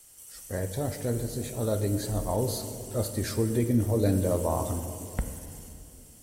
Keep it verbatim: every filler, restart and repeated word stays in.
Später stellte sich allerdings heraus, dass die Schuldigen Holländer waren.